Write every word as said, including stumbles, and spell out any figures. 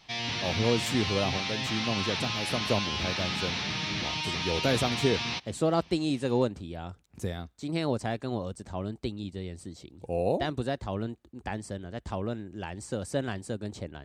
哦，或去荷兰红灯区弄一下，这样还算不算母胎单身？哇，这个有待商榷。哎、欸，说到定义这个问题啊，怎样？今天我才跟我儿子讨论定义这件事情。哦，但不是在讨论单身了，在讨论蓝色、深蓝色跟浅蓝